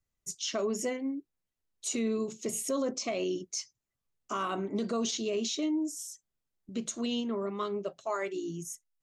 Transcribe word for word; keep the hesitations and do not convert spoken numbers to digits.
chosen to facilitate um, negotiations between or among the parties